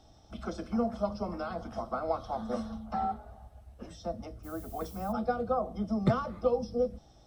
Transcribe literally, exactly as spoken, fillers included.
Because if you don't talk to him, and I have to talk to him, I don't want to talk to him. You sent Nick Fury to voicemail? I gotta go. You do not ghost Nick